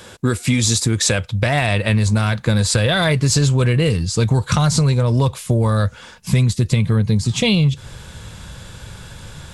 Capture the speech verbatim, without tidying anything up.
refuses to accept bad and is not going to say, all right, this is what it is. Like, we're constantly going to look for things to tinker and things to change.